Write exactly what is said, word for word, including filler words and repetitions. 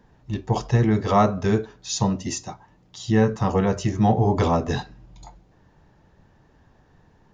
Il portait le grade de santista, qui est un relativement haut grade.